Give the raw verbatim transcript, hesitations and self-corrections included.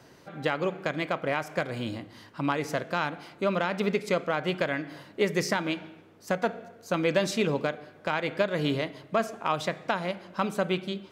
जागरूक करने का प्रयास कर रही हैं। हमारी सरकार एवं राज्य विधिक सेवा प्राधिकरण इस दिशा में सतत संवेदनशील होकर कार्य कर रही है। बस आवश्यकता है हम सभी की